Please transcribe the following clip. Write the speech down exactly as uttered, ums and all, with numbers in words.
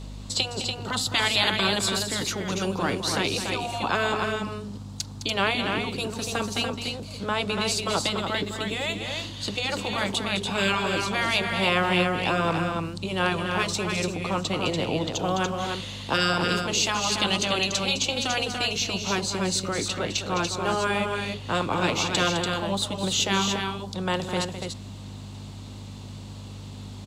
prosperity and abundance for spiritual women group. So if you're, um, you know, looking for something, maybe this might be the group for you. It's a beautiful group to be a part of. It's very empowering. Um, you know, we're posting beautiful content in there all the time. Um, if Michelle's going to do any teachings or anything, she'll post in this group to let you guys know. Um, I've actually done a course with Michelle, the Manifest